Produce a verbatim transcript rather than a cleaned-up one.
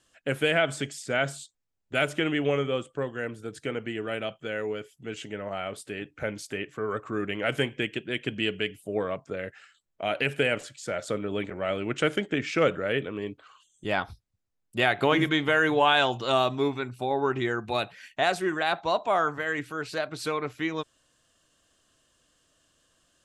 if they have success, that's going to be one of those programs that's going to be right up there with Michigan, Ohio State, Penn State for recruiting. I think they could, it could be a big four up there uh, if they have success under Lincoln Riley, which I think they should, right? I mean, yeah. Yeah, going to be very wild uh, moving forward here. But as we wrap up our very first episode of Feeling